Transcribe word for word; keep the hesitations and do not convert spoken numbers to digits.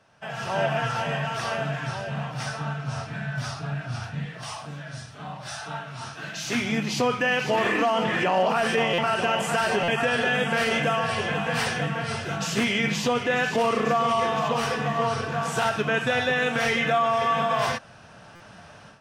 شیر شده قرآن یا علی مدد زد به دل میدان. شیر شده قرآن زد به دل میدان.